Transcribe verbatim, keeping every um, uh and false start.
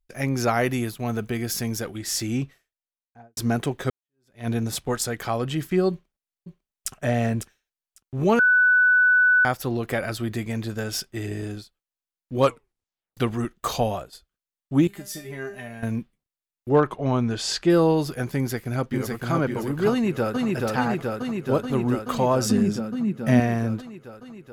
anxiety is one of the biggest things that we see as mental coaches and in the sports psychology field. And one of the things we have to look at as we dig into this is what the root cause. We could sit here and work on the skills and things that can help you things overcome it, but we really need to, really need to attack what the root cause is and